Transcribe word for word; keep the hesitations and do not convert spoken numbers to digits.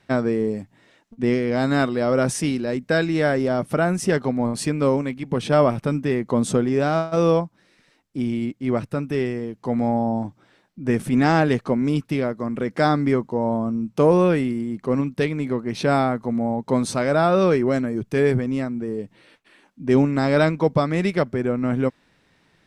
de, de ganarle a Brasil, a Italia y a Francia como siendo un equipo ya bastante consolidado y, y bastante como de finales, con mística, con recambio, con todo y con un técnico que ya como consagrado y bueno, y ustedes venían de, de una gran Copa América, pero no es lo